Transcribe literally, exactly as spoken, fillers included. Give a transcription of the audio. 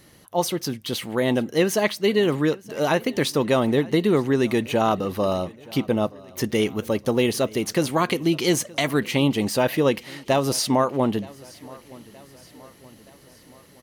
all sorts of just random. It was actually, they did a real, I think they're still going. They they do a really good job of uh, keeping up to date with like the latest updates, because Rocket League is ever changing. So I feel like that was a smart one to